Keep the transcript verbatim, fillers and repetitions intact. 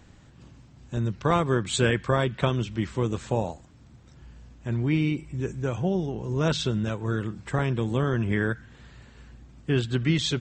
And the Proverbs say pride comes before the fall. And we, the whole lesson that we're trying to learn here is to be